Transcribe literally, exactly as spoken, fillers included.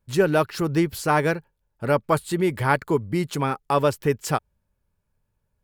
राज्य लक्षद्वीप सागर र पश्चिमी घाटको बिचमा अवस्थित छ।